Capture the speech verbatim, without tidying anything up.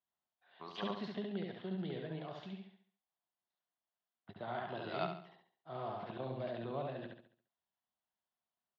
شُفت بالضبط. فيلم فيلم ياباني أصلي بتاع أحمد عيد؟ لأ. آه، اللي هو بقى الولد ال